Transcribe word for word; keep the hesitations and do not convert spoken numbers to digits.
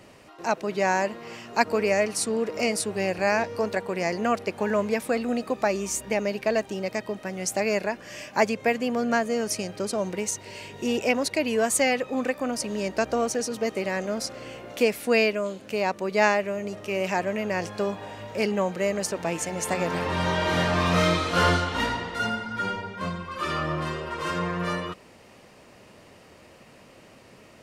Apoyar a Corea del Sur en su guerra contra Corea del Norte. Colombia fue el único país de América Latina que acompañó esta guerra. Allí perdimos más de doscientos hombres y hemos querido hacer un reconocimiento a todos esos veteranos que fueron, que apoyaron y que dejaron en alto el nombre de nuestro país en esta guerra.